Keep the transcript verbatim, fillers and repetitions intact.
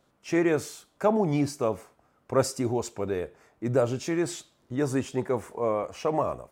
через коммунистов, прости Господи, и даже через язычников-шаманов.